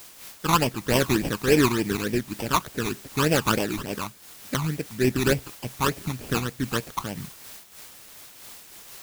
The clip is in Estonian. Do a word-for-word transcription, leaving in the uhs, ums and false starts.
Dramaturgiska elurulliga lite karakterit kõneparelusega tähendab vedureht apartment seventy dot com.